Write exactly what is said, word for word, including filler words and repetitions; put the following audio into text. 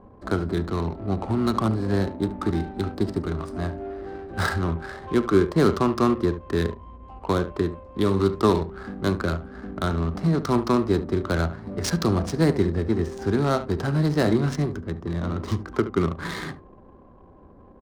近づけると、もうこんな感じでゆっくり寄ってきてくれますね。あの、よく手をトントンってやって、こうやって呼ぶと、なんか、あの、手をトントンってやってるから、餌と間違えてるだけです。それはベタ慣れじゃありませんとか言ってね、あの、TikTok の